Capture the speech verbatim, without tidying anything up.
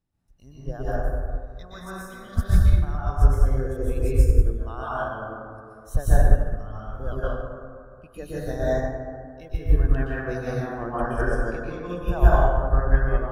in depth. And what's interesting about this area is basically the bottom section of the bill. Because of that, if you remember, they have more markers. It will be helpful.